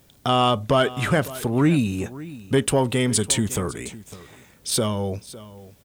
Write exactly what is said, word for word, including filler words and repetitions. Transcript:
Uh, but you have three Big twelve games at two thirty. So